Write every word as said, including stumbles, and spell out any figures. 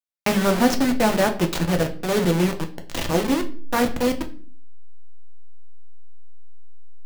And her husband found out that you had a fleur de lis on the shoulder? cried David.